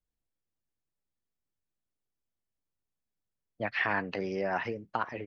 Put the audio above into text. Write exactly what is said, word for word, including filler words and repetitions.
Nhạc Hàn thì à, hiện tại